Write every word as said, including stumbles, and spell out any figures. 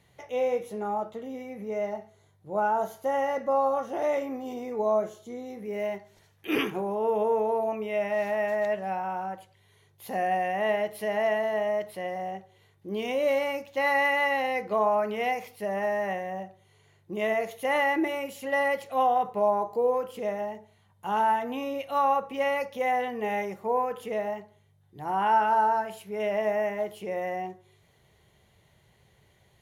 I cnotliwie, w łasce Bożej miłościwie umierać. Ce, ce, ce, nikt tego nie chce. Nie chce myśleć o pokucie, ani o piekielnej hucie na świecie.